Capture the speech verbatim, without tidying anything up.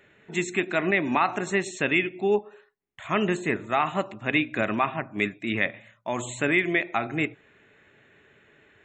जिसके करने मात्र से शरीर को ठंड से राहत भरी गर्माहट मिलती है और शरीर में अग्नि